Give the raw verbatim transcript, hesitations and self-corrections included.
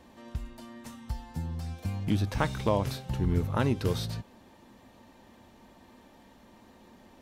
Use a tack cloth to remove any dust.